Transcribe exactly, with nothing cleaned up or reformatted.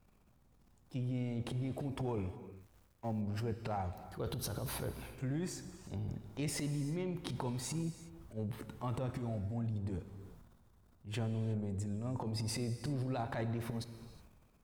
qui gagne qui gagne contrôle en jouer de là. Tu vois tout ça qu'a fait. Plus mm-hmm. et c'est lui-même qui comme si on, en tant qu'un bon leader. Jean nous aime dire non comme si c'est toujours la caille défense